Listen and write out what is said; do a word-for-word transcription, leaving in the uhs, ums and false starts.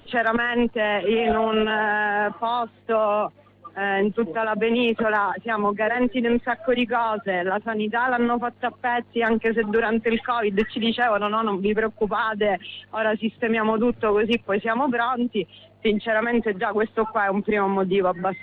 Sinceramente in un eh, posto eh, in tutta la penisola siamo garantiti un sacco di cose, la sanità l'hanno fatta a pezzi, anche se durante il Covid ci dicevano no, non vi preoccupate, ora sistemiamo tutto così poi siamo pronti. Sinceramente già questo qua è un primo motivo abbastanza